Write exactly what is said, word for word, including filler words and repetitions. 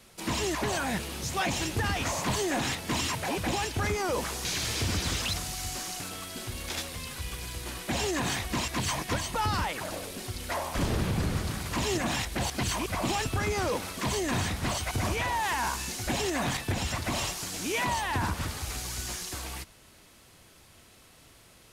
Slice and dice! One for you! Goodbye! One for you! Yeah! Yeah!